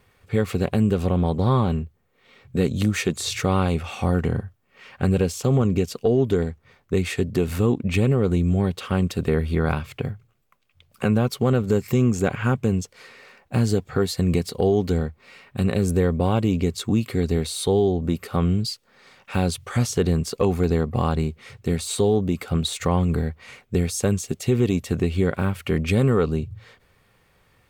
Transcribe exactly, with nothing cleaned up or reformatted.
prepare for the end of Ramadan, that you should strive harder, and that as someone gets older, they should devote generally more time to their hereafter. And that's one of the things that happens as a person gets older, and as their body gets weaker, their soul becomes, has precedence over their body. Their soul becomes stronger. Their sensitivity to the hereafter generally